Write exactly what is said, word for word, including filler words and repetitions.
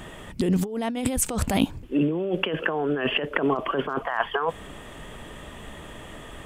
De nouveau, la mairesse Fortin. Nous, qu'est-ce qu'on a fait comme représentation?